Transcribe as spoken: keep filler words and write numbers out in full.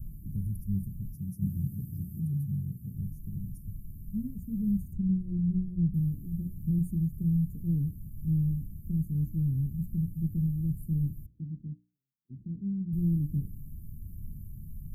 they have to move the plots on somehow, but it doesn't it takes me a little bit rushed doing that stuff. I actually wanted to know more about what Tracy was going to, or um, Jazza as well, was gonna, we're going to rustle up with the group. It all really got